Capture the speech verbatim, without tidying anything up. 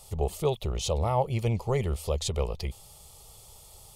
Filters allow even greater flexibility.